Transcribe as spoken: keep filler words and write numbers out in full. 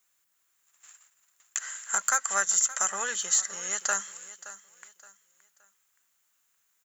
а как вводить пароль если это